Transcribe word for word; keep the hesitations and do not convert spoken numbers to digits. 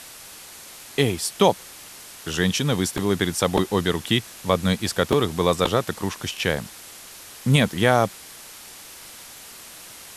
«Эй, стоп!» Женщина выставила перед собой обе руки, в одной из которых была зажата кружка с чаем. «Нет, я